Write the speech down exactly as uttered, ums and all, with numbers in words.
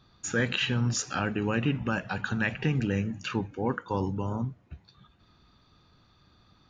Sections are divided by a connecting link through Port Colborne.